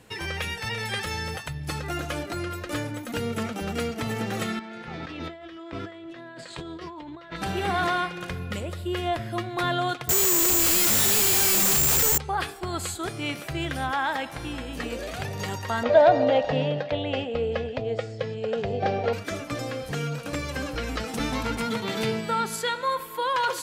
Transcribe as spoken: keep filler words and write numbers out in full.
Σου τη φυλακή για πάντα με έχει κλείσει. Δώσε μου φως